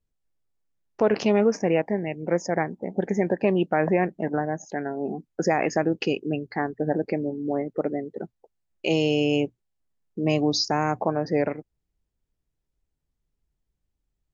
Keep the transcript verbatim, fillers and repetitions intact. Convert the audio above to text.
¿Por qué me gustaría tener un restaurante? Porque siento que mi pasión es la gastronomía. O sea, es algo que me encanta, es algo que me mueve por dentro. Eh, Me gusta conocer